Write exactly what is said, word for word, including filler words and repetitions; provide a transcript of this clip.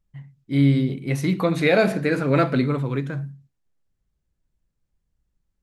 Y, y así, ¿consideras que tienes alguna película favorita?